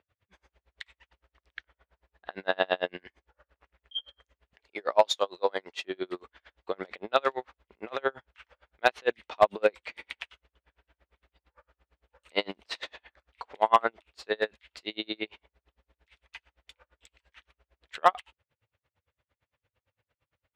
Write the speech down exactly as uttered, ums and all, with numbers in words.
And then you're also going to go and make another another method, public int quantity drop.